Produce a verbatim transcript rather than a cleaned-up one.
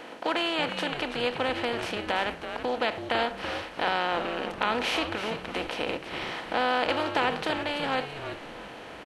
করেই একজনকে বিয়ে করে ফেলছি তার খুব একটা আংশিক রূপ দেখে, এবং তার জন্যেই হয়তো